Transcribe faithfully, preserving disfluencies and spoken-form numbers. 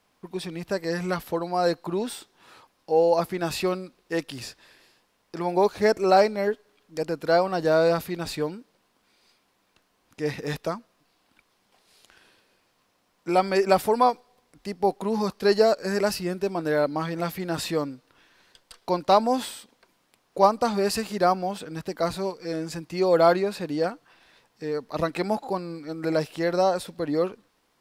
percusionista, que es la forma de cruz o afinación X. El bongo Headliner ya te trae una llave de afinación, que es esta. La, la forma tipo cruz o estrella es de la siguiente manera, más bien la afinación. Contamos cuántas veces giramos, en este caso en sentido horario sería, eh, arranquemos con el de la izquierda superior,